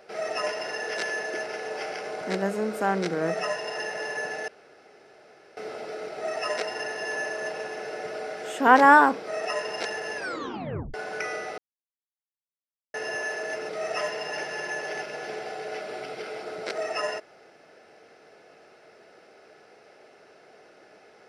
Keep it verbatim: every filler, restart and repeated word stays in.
That doesn't sound good. Shut up!